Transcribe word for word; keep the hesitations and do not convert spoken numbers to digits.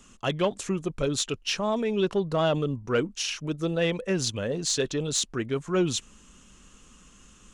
I got through the post a charming little diamond brooch with the name Esme set in a sprig of rose.